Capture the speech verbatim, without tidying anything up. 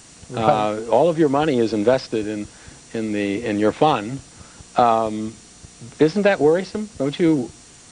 Uh, all of your money is invested in in the in your fund. Um, isn't that worrisome? Don't you